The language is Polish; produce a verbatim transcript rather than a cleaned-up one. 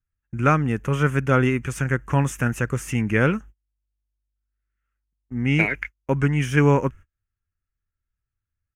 Dla mnie to, że wydali piosenkę Constance jako singiel, mi tak. obniżyło od